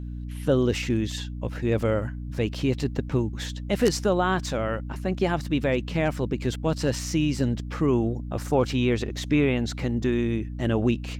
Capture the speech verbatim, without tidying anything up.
fill the shoes of whoever vacated the post. If it's the latter, I think you have to be very careful, because what a seasoned pro of forty years experience can do in a week